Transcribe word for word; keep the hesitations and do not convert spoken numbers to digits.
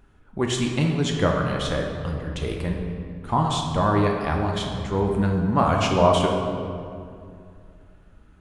which the English governess had undertaken, cost Darya Alexandrovna much lawsuit.